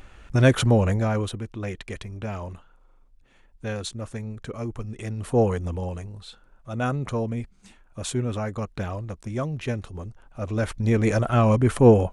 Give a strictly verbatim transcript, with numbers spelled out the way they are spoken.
The next morning I was a bit late getting down. There's nothing to open the inn for in the mornings. A Nan told me, as soon as I got down, that the young gentleman had left nearly an hour before.